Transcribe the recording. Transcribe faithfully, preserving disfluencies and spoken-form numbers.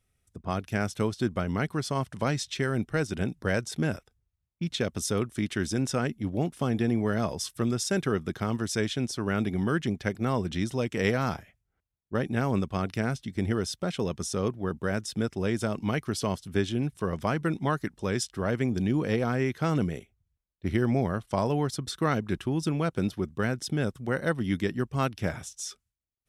the podcast hosted by Microsoft Vice Chair and President Brad Smith. Each episode features insight you won't find anywhere else from the center of the conversation surrounding emerging technologies like A I. Right now on the podcast, you can hear a special episode where Brad Smith lays out Microsoft's vision for a vibrant marketplace driving the new A I economy. To hear more, follow or subscribe to Tools and Weapons with Brad Smith wherever you get your podcasts.